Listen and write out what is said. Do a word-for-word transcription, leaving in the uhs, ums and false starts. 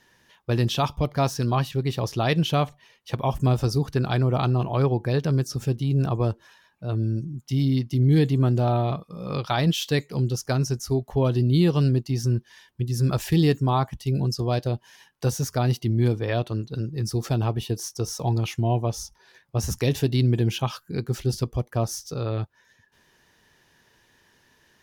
weil den Schach-Podcast, den mache ich wirklich aus Leidenschaft. Ich habe auch mal versucht, den einen oder anderen Euro Geld damit zu verdienen, aber ähm, die, die Mühe, die man da äh, reinsteckt, um das Ganze zu koordinieren mit, diesen, mit diesem Affiliate-Marketing und so weiter, das ist gar nicht die Mühe wert. Und in, insofern habe ich jetzt das Engagement, was, was das Geld verdienen mit dem Schachgeflüster-Podcast äh,